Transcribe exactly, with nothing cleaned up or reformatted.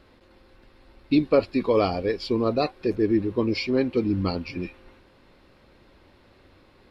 In particolare sono adatte per il riconoscimento di immagini.